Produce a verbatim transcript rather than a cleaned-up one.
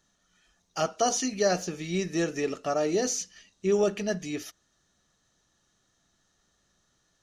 Aṭas i yeɛteb Yidir di leqraya-s i wakken ad d-yefhem.